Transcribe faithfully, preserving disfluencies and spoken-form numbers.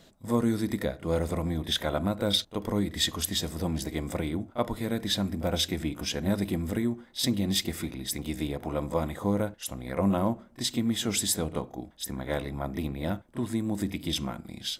Βορειοδυτικά του αεροδρομίου της Καλαμάτας, το πρωί της εικοστής εβδόμης Δεκεμβρίου, αποχαιρέτησαν την Παρασκευή εικοστή ενάτη Δεκεμβρίου συγγενείς και φίλοι στην κηδεία που λαμβάνει η χώρα στον Ιερό Ναό της Κοιμήσεως της Θεοτόκου, στη Μεγάλη Μαντίνια του Δήμου Δυτικής Μάνης.